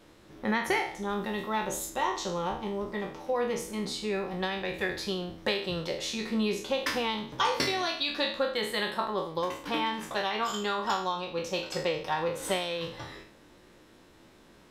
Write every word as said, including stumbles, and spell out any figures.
And that's it. Now I'm gonna grab a spatula and we're gonna pour this into a nine by thirteen baking dish. You can use cake pan. I feel like you could put this in a couple of loaf pans, but I don't know how long it would take to bake. I would say